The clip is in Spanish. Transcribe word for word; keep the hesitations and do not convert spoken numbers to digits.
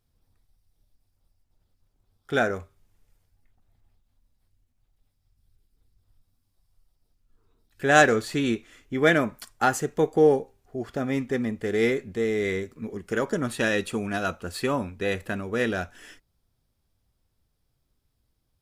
Claro. Claro, sí. Y bueno, hace poco justamente me enteré de, creo que no se ha hecho una adaptación de esta novela.